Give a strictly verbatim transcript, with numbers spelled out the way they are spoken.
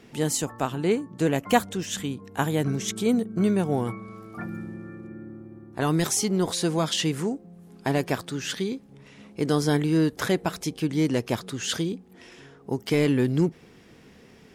bien sûr parler de la cartoucherie Ariane Mouchkine numéro un. Alors merci de nous recevoir chez vous, à la cartoucherie, et dans un lieu très particulier de la cartoucherie, auquel nous,